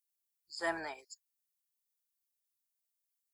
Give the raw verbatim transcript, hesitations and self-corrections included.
Земниця.